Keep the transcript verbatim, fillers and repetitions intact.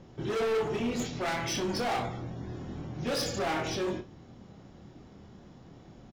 build these fractions up. This fraction